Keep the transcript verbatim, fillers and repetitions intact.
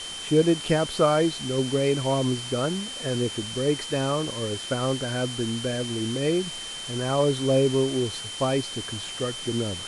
Should it capsize, no great harm is done, and if it breaks down or is found to have been badly made, an hour's labor will suffice to construct another.